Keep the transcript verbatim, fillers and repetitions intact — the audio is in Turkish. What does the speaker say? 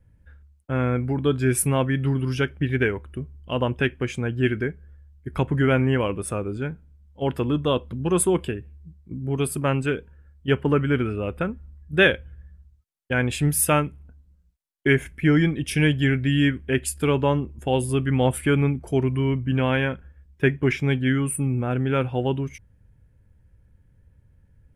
Ee, burada Jason abiyi durduracak biri de yoktu. Adam tek başına girdi. Bir kapı güvenliği vardı sadece. Ortalığı dağıttı. Burası okey. Burası bence yapılabilirdi zaten. De yani şimdi sen F B I'ın içine girdiği, ekstradan fazla bir mafyanın koruduğu binaya tek başına giriyorsun. Mermiler havada uç.